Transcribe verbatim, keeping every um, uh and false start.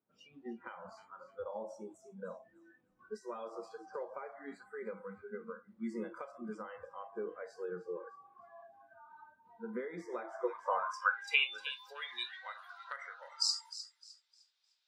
machined in-house that all C N C mill. This allows us to control five degrees of freedom when maneuvering using a custom-designed opto-isolator boiler. The various electrical components are contained within four unique pressure hooks.